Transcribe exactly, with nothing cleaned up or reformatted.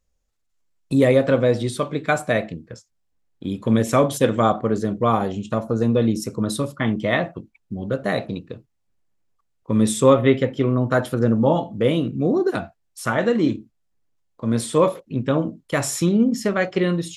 e aí, através disso, aplicar as técnicas. E começar a observar, por exemplo, ah, a gente está fazendo ali, você começou a ficar inquieto, muda a técnica. Começou a ver que aquilo não está te fazendo bom, bem, muda, sai dali. Começou, a, então, que assim você vai criando